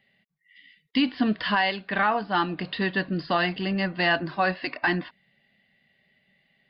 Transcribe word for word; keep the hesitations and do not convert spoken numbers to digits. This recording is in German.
Die zum Teil grausam getöteten Säuglinge werden häufig einfach